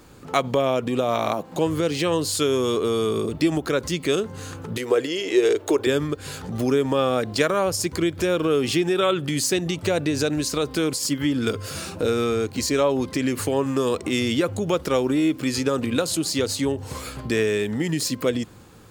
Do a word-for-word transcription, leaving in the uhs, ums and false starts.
À bas de la convergence euh, démocratique hein, du Mali, euh, CODEM, Bourema Diarra, secrétaire général du syndicat des administrateurs civils, euh, qui sera au téléphone, et Yacouba Traoré, président de l'association des municipalités.